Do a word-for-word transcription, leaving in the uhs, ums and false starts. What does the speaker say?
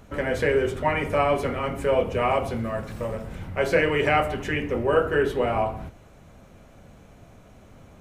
Can I say there's twenty thousand unfilled jobs in North Dakota? I say we have to treat the workers well.